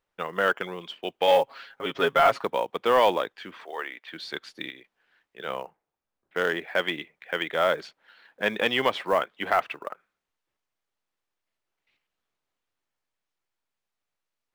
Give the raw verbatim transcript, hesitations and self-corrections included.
you know, American rules football, and we play basketball, but they're all like two forty, two sixty, you know, very heavy, heavy guys. And and you must run. You have to run.